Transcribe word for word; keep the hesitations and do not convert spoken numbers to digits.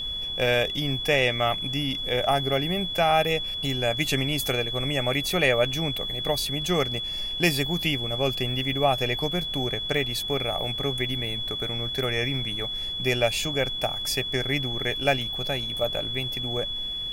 eh, in tema di eh, agroalimentare. Il vice ministro dell'economia Maurizio Leo ha aggiunto che nei prossimi giorni l'esecutivo, una volta individuate le coperture, predisporrà un provvedimento per un ulteriore rinvio della sugar tax e per ridurre l'aliquota I V A dal ventidue